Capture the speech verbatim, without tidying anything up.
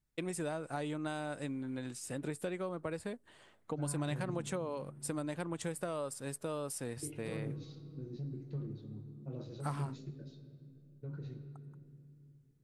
En mi ciudad hay una, en, en el centro histórico, me parece, como se Ah, ya, manejan ya, ya. mucho, se manejan mucho estos, estos, este, Victorias, les dicen Victorias o no, a las esas ajá, turísticas. Creo que sí.